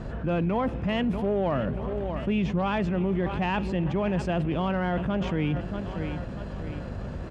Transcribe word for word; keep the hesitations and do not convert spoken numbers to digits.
The North Penn Four. Please rise and remove your caps and join us as we honor our country.